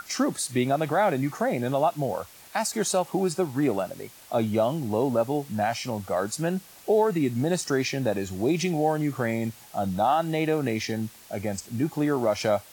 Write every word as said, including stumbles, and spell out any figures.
troops being on the ground in Ukraine, and a lot more. Ask yourself, who is the real enemy? A young, low-level National Guardsman, or the administration that is waging war in Ukraine, a non-NATO nation, against nuclear Russia,